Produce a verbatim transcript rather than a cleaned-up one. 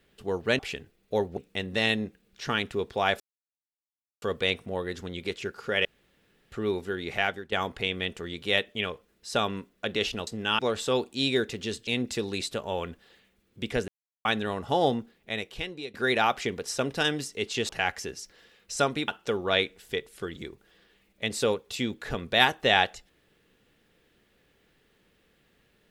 were rent or and then trying to apply for a bank mortgage when you get your credit approved or you have your down payment or you get, you know, some additional. Not people are so eager to just into lease to own because they find their own home, and it can be a great option, but sometimes it's just taxes. Some people are not the right fit for you. And so to combat that,